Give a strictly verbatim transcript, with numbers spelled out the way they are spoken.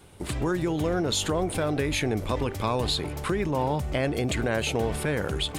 where you'll learn a strong foundation in public policy, pre-law, and international affairs